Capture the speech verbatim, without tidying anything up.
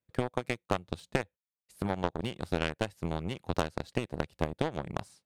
強化月間として質問箱に寄せられた質問に答えさせていただきたいと思います。